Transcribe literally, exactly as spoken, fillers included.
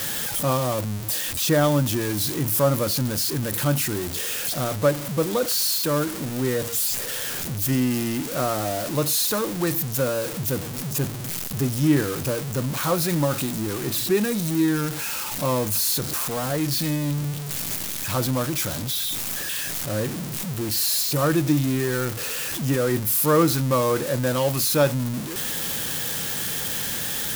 um, challenges in front of us in this in the country. Uh, but but let's start with the uh, let's start with the the the, the year, the the housing market year. It's been a year of surprising housing market trends. Right? We started the year, you know, in frozen mode, and then all of a sudden,